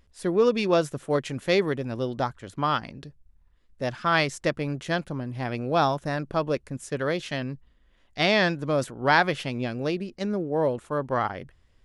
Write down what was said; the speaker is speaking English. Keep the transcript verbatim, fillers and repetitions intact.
Sir Willoughby was the fortune favourite in the little doctor's mind. That high-stepping gentleman having wealth and public consideration, and the most ravishing young lady in the world for a bride.